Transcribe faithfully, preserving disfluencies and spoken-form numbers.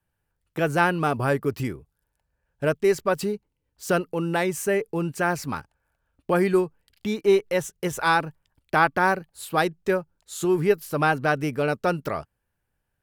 कजानमा भएको थियो र त्यसपछि सन् उन्नाइस सय उन्चासमा पहिलो टिएएसएसआर, टाटार स्वायत्त सोभियत समाजवादी गणतन्त्र